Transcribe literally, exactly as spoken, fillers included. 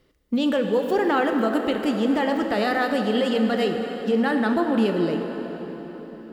நீங்கள் ஒவ்வொரு நாளும் வகுப்பிற்கு இந்த அளவு தயாராக இல்லை என்பதை என்னால் நம்ப முடியவில்லை.